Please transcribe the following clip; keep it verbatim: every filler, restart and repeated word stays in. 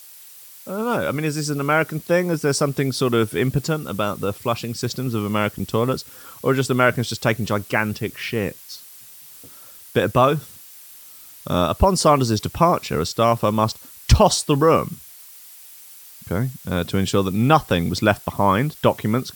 I don't know. I mean, is this an American thing? Is there something sort of impotent about the flushing systems of American toilets? Or just Americans just taking gigantic shits? Bit of both. Uh, upon Sanders' departure, a staffer must toss the room. Okay, uh, to ensure that nothing was left behind. Documents,